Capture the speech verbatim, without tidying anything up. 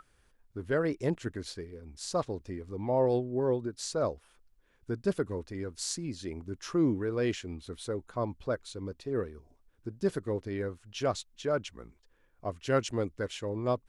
The very intricacy and subtlety of the moral world itself, the difficulty of seizing the true relations of so complex a material, the difficulty of just judgment, of judgment that shall not